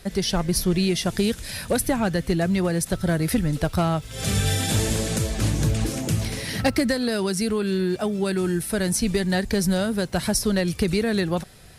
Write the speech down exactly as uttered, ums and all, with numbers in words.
الشعب السوري الشقيق واستعادة الأمن والاستقرار في المنطقة. أكد الوزير الأول الفرنسي برنار كازنوف التحسن الكبير للوضع